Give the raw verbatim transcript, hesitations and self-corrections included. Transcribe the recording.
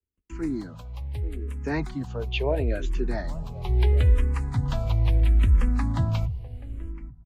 For you. Thank you for joining us today.